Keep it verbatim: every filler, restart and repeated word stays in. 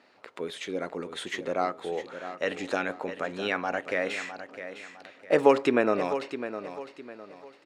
che poi succederà quello che succederà con Ergitano e compagnia, Marrakesh e volti meno noti.